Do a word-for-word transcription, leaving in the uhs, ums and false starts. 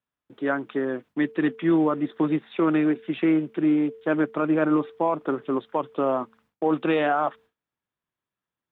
di anche mettere più a disposizione questi centri sia per praticare lo sport, perché lo sport oltre a